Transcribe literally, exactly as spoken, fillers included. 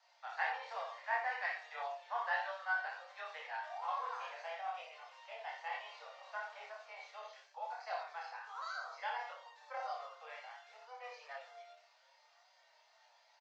最年少世界大会出場日本代表となった卒業生が青森県や埼玉県での県内最年少特撮警察犬指導士合格者を得ました。知らないとトップクラスのドッグトレーナー犬ずんレースになるので